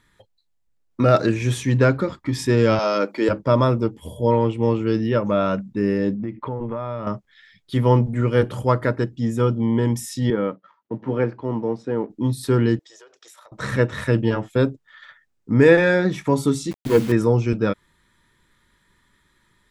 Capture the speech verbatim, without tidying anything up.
Bah, je suis d'accord que c'est euh, qu'il y a pas mal de prolongements, je veux dire, bah, des, des combats hein, qui vont durer trois quatre épisodes, même si euh, on pourrait le condenser en une seule épisode qui sera très très bien fait. Mais je pense aussi qu'il y a des enjeux derrière.